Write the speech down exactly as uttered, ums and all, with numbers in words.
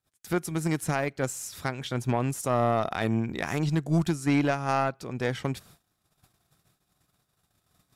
es wird so ein bisschen gezeigt, dass Frankensteins Monster ein, ja, eigentlich eine gute Seele hat und der schon